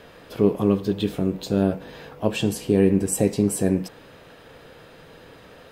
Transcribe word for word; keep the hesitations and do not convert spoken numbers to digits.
through all of the different uh, options here in the settings, and